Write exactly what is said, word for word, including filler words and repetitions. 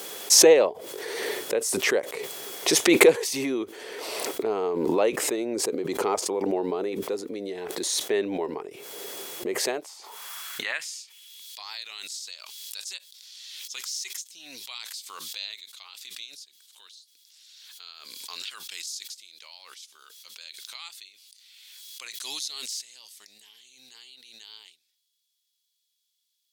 Sale. That's the trick. Just because you um, like things that maybe cost a little more money doesn't mean you have to spend more money. Make sense? Yes? Buy it on sale. That's it. It's like sixteen bucks for a bag of coffee beans. Of course, um, I'll never pay sixteen dollars for a bag of coffee, but it goes on sale for nine ninety-nine.